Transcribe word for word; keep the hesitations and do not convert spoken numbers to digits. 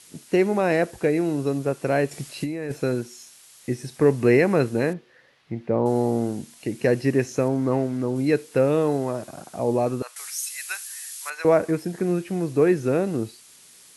teve uma época aí, uns anos atrás, que tinha essas, esses problemas, né? Então, que, que a direção não, não ia tão a- ao lado da torcida. Mas eu, a- eu sinto que nos últimos dois anos